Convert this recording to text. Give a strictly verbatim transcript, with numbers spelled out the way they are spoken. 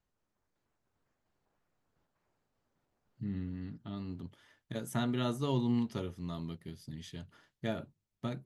Hmm, anladım. Ya sen biraz da olumlu tarafından bakıyorsun işe. Ya bak,